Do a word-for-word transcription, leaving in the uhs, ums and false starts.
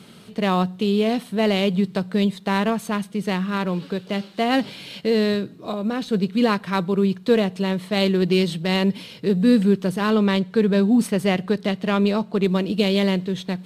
A té ef, vele együtt a könyvtára száztizenhárom kötettel a második világháborúig töretlen fejlődésben bővült az állomány körülbelül húszezer kötetre, ami akkoriban igen jelentősnek